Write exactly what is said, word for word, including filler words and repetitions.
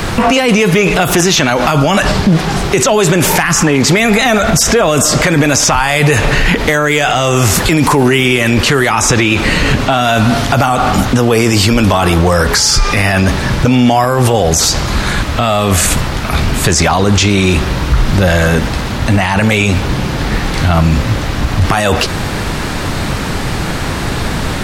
The idea of being a physician, I, I want to, it's always been fascinating to me, and, and still it's kind of been a side area of inquiry and curiosity uh, about the way the human body works and the marvels of physiology, the anatomy, um, bio